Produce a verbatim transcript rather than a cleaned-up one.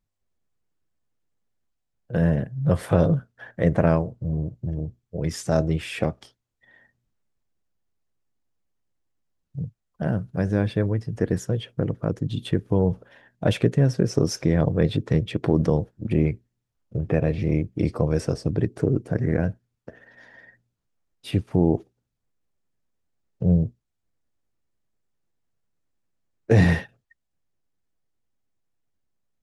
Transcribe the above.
É, não fala. Entrar um, um, um estado em choque. Ah, mas eu achei muito interessante pelo fato de, tipo, acho que tem as pessoas que realmente têm, tipo, o dom de interagir e conversar sobre tudo, tá ligado? Tipo, um,